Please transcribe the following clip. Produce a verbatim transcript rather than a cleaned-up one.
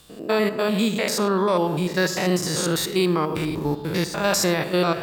He gets on a roll, he just ends the sort of steamroll people. This person, I feel like